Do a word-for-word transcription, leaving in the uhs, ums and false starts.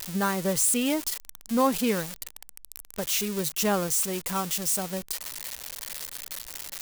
neither see it nor hear it, but she was jealously conscious of it.